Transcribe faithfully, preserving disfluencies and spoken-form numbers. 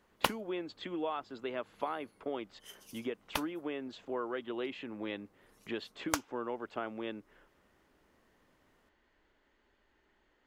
Two wins, two losses. They have five points. You get three wins for a regulation win, just two for an overtime win.